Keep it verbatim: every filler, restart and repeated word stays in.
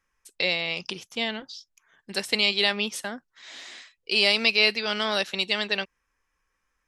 eh, cristianos, entonces tenía que ir a misa y ahí me quedé tipo, no, definitivamente no